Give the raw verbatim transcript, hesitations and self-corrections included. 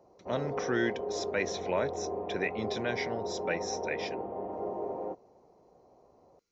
uncrewed space flights to the International Space Station.